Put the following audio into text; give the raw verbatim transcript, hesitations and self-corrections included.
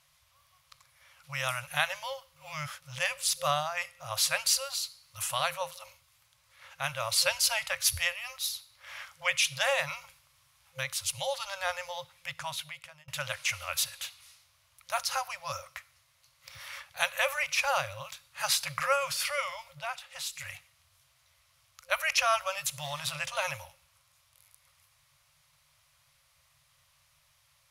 We are an animal who lives by our senses, the five of them, and our sensate experience, which then makes us more than an animal because we can intellectualize it. That's how we work. And every child has to grow through that history. Every child, when it's born, is a little animal.